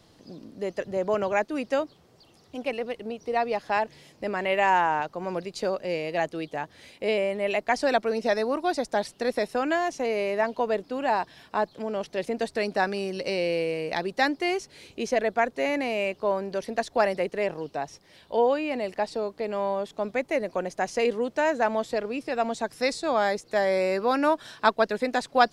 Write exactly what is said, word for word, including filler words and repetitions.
de, de bono gratuito, en que le permitirá viajar de manera, como hemos dicho, eh, gratuita. Eh, en el caso de la provincia de Burgos, estas trece zonas eh, dan cobertura a unos trescientos treinta mil eh, habitantes y se reparten eh, con doscientas cuarenta y tres rutas. Hoy, en el caso que nos compete, con estas seis rutas, damos servicio, damos acceso a este bono a cuatrocientas cuatro